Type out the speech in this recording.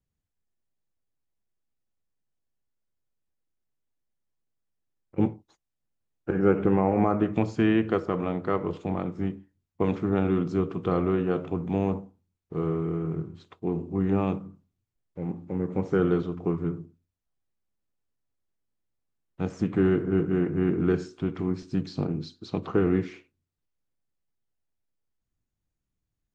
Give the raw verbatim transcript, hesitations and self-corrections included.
Hum, Exactement. On m'a déconseillé Casablanca parce qu'on m'a dit, comme tu viens de le dire tout à l'heure, il y a trop de monde, euh, c'est trop bruyant. On, on me conseille les autres villes, ainsi que euh, euh, euh, les sites touristiques sont, sont très riches.